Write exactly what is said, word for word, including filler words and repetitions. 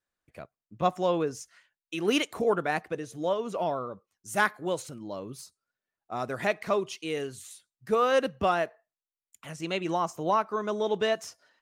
Buffalo is elite at quarterback, but his lows are Zach Wilson lows. Uh, their head coach is good, but has he maybe lost the locker room a little bit?